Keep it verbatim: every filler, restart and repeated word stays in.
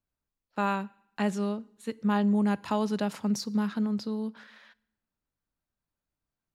war. Also, si mal 'n Monat Pause davon zu machen und so.